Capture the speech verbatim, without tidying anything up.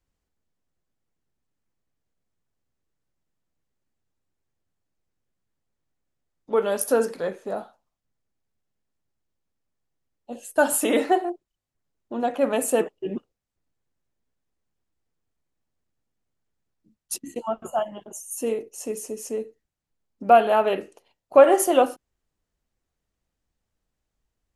Bueno, esto es Grecia. Esta sí, una que me sé bien. Muchísimos años. Sí, sí, sí, sí. Vale, a ver. ¿Cuál es el océano?